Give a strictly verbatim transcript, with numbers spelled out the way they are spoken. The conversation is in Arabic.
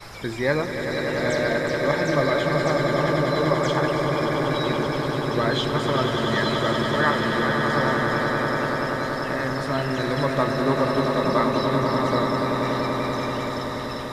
بزيادة الواحد ما بقاش مثلا الواحد ما بقاش عارف ما بقاش مثلا يعني بقى بيتفرج على فيديوهات مثلا مثلا اللي هم بتاع البلوجر دول كانوا بيعملوا مثلا